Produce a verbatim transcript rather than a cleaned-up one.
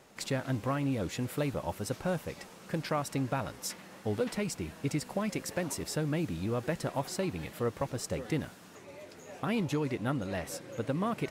Texture and briny ocean flavor offers a perfect, contrasting balance. Although tasty, it is quite expensive, so maybe you are better off saving it for a proper steak dinner. I enjoyed it nonetheless, but the market